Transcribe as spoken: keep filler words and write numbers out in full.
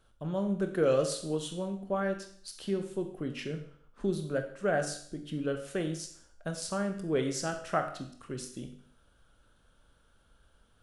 Among the girls was one quiet, skillful creature whose black dress, peculiar face, and silent ways attracted Christie.